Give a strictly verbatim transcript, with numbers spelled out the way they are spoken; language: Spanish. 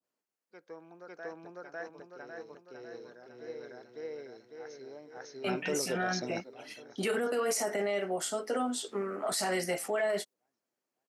Que todo el mundo que está, todo el mundo está expectante porque de verdad que ha sido, ha sido impresionante. Yo creo que vais a tener vosotros, o sea, desde fuera de